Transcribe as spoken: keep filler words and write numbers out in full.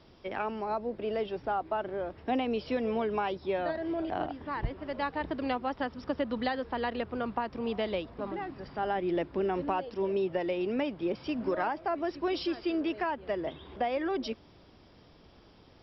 Am avut prilejul să apar în emisiuni mult mai... Dar în monitorizare se vedea clar că dumneavoastră a spus că se dublează salariile până în patru mii de lei. Dublează salariile până în patru mii de lei în medie, sigur, asta vă spun și sindicatele, dar e logic.